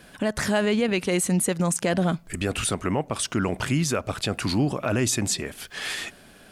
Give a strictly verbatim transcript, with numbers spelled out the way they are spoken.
Voilà, travailler avec la S N C F dans ce cadre ? Eh bien, tout simplement parce que l'emprise appartient toujours à la S N C F.